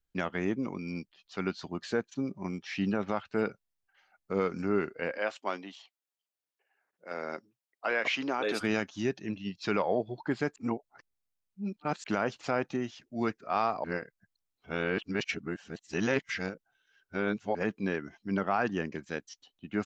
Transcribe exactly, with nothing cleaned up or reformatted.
ja reden und die Zölle zurücksetzen. Und China sagte, äh, nö, äh, erstmal nicht. Äh, also China hatte Echt? reagiert, eben die Zölle auch hochgesetzt, nur fast gleichzeitig U S A äh, Mineralien gesetzt. Die dürfen